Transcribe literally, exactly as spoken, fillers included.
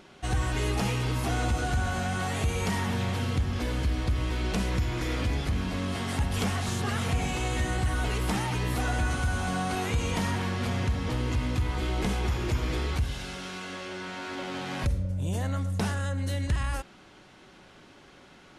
And I'm finding out